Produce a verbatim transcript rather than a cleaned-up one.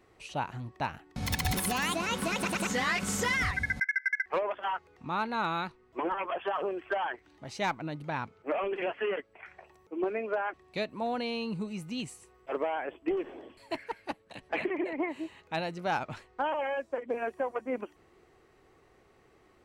Sak hang ta. Zak zak zak zak. Oh, Pak. Mana? Mga Pak Unsay. Siap ano jawab? Ngong dikasih. Good morning, Zak. Good morning. Who is this? Arba is this. Ano jawab? Ah, saya dengar siapa dia.